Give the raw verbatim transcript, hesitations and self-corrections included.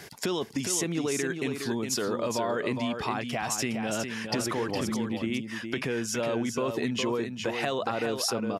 Philip, the, Philip, simulator, the simulator influencer, influencer of our of indie our podcasting, indie podcasting uh, Discord community, community, because uh, uh, we both uh, we enjoyed both enjoyed the hell out of some uh,